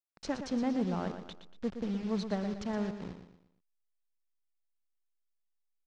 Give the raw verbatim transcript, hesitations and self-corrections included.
Except in any light, the thing was very terrible.